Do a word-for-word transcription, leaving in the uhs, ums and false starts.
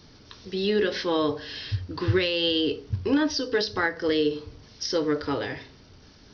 Beautiful gray, not super sparkly silver color.